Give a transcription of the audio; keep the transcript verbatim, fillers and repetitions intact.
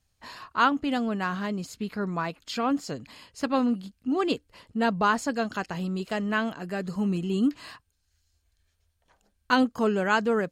Ang pinangunahan ni Speaker Mike Johnson sa pamumuno nabasag ang katahimikan ng agad humiling ang Colorado